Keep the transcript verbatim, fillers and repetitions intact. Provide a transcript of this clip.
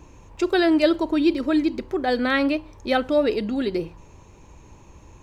cukalel ngel koko yiɗi hollidde puɗɗal nangue yaltowo e duule ɗe